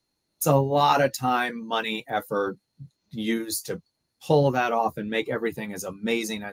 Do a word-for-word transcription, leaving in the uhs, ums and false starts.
It's a lot of time, money, effort used to pull that off and make everything as amazing as